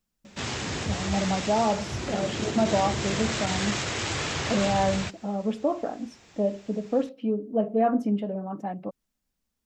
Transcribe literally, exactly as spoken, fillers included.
And one of my jobs, uh, she was my boss, we were friends, and uh, we're still friends. But for the first few, like, we haven't seen each other in a long time, but